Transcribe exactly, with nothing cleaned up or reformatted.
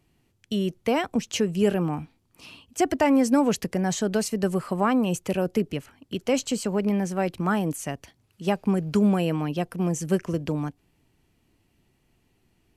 і те, у що віримо. І це питання, знову ж таки, нашого досвіду виховання і стереотипів. І те, що сьогодні називають майндсет. Як ми думаємо, як ми звикли думати.